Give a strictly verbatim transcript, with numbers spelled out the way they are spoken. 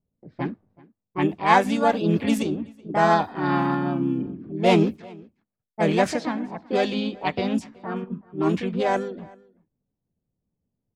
Okay? And as you are increasing the um, length, the relaxation actually attains some non-trivial